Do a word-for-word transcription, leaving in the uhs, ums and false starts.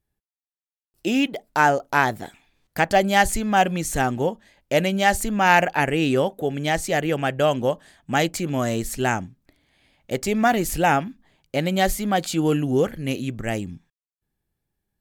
Eid al-Adha kata nyasi mar misango en nyasi mar ariyo kuom nyasi ariyo madongo ma itimo e Islam. E tim mar Islam, en nyasi machiwo luor ne Ibrahim.